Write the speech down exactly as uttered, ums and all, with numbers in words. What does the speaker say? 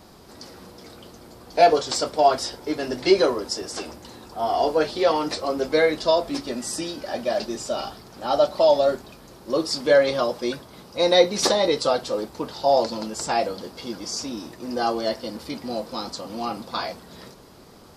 able to support even the bigger root system. Uh, over here on, on the very top, you can see I got this uh, another collar, looks very healthy, and I decided to actually put holes on the side of the P V C. In that way I can fit more plants on one pipe.